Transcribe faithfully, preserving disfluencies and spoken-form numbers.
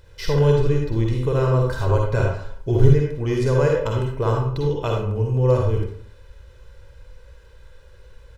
সময় ধরে তৈরি করা আমার খাবারটা ওভেনে পুড়ে যাওয়ায় আমি ক্লান্ত আর মনমরা হয়ে